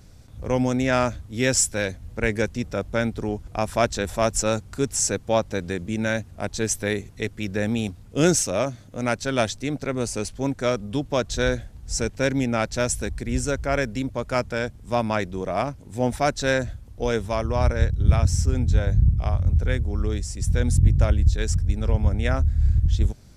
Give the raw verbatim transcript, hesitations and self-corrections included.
România este pregătită pentru a face față cât se poate de bine acestei epidemii. Însă, în același timp, trebuie să spun că după ce se termină această criză, care din păcate va mai dura, vom face o evaluare la sânge a întregului sistem spitalicesc din România și